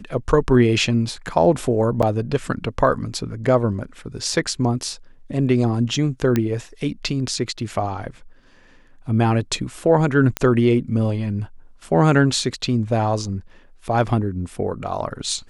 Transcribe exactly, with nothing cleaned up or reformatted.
appropriations called for by the different departments of the government for the six months ending on June thirtieth, eighteen sixty-five, amounted to four hundred thirty-eight million, four hundred sixteen thousand, five hundred four dollars.